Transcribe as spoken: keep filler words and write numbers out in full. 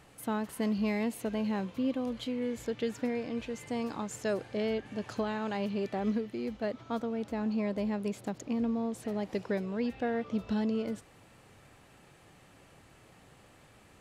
socks in here. So they have Beetlejuice, which is very interesting. Also It, the clown, I hate that movie. But all the way down here they have these stuffed animals, so like the Grim Reaper. The bunny is